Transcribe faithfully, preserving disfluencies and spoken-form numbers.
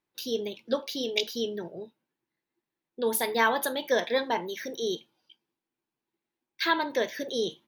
ทีมในลูกทีมในทีมหนูหนูสัญญาว่าจะไม่เกิดเรื่องแบบนี้ขึ้นอีกถ้ามันเกิดขึ้นอีก